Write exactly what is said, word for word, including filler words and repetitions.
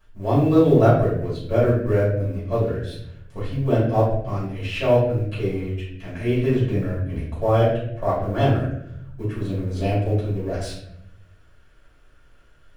One little leopard was better bred than the others, for he went up on a shelf in the cage and ate his dinner in a quiet, proper manner, which was an example to the rest.